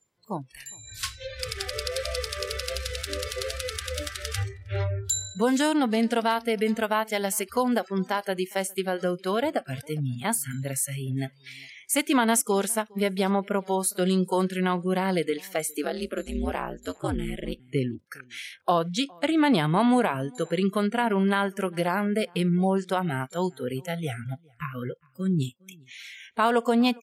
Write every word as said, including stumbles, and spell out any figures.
Conta. Buongiorno, bentrovate e bentrovati alla seconda puntata di Festival d'autore da parte mia, Sandra Sahin. Settimana scorsa vi abbiamo proposto l'incontro inaugurale del Festival Libro di Muralto con Henry De Luca. Oggi rimaniamo a Muralto per incontrare un altro grande e molto amato autore italiano, Paolo Cognetti. Paolo Cognetti